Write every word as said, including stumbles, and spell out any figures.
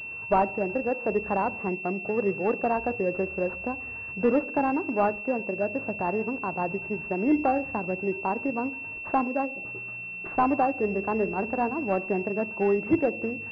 Ward के अंतर्गत सभी खराब हैंडपंप को रिबोर कराकर पेयजल सुरक्षा दुरुस्त कराना। वार्ड के अंतर्गत सरकारी एवं आबादी की जमीन पर सार्वजनिक पार्क एवं सामुदायिक सामुदायिक केंद्र का निर्माण कराना। वार्ड के अंतर्गत कोई भी व्यक्ति